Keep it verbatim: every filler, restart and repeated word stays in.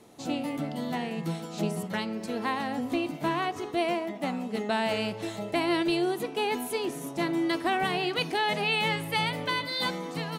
She didn't lie. She sprang to her feet, far to bid them goodbye. Their music it ceased, and a cry we could hear said, "Bad luck to